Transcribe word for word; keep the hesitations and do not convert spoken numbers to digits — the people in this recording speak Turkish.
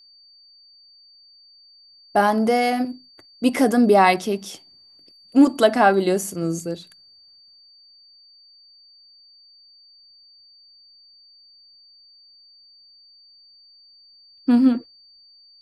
Bende bir kadın bir erkek. Mutlaka biliyorsunuzdur. Hı hı.